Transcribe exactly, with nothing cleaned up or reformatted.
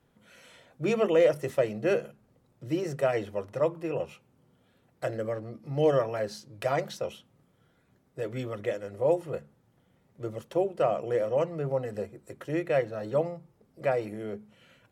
We were later to find out these guys were drug dealers and they were more or less gangsters that we were getting involved with. We were told that later on by one of the, the crew guys, a young guy who